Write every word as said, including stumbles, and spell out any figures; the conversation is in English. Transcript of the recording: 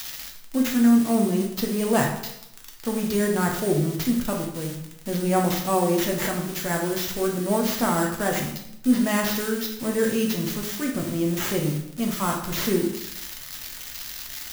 which were known only to the elect, for we dared not hold them too publicly, as we almost always had some of the travelers toward the North Star present, whose masters or their agents were frequently in the city in hot pursuit.